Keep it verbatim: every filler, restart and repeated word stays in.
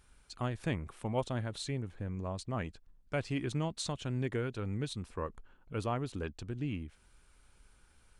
I think, from what I have seen of him last night, that he is not such a niggard and misanthrope as I was led to believe.